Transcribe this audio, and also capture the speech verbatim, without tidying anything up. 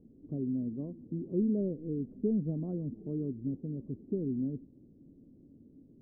skalnego. I o ile księża mają swoje odznaczenia kościelne,